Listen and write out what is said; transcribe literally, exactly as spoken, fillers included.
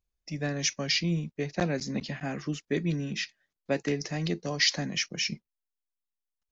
دیدنش باشی بهتر از اینه که هر روز ببینیش و دلتنگ داشتنش باشی.